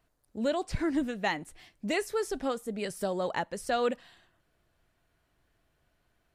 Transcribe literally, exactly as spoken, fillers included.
Little turn of events. This was supposed to be a solo episode.